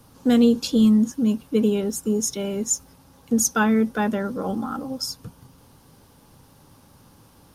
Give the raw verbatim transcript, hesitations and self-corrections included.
Many teens make videos these days, inspired by their role models.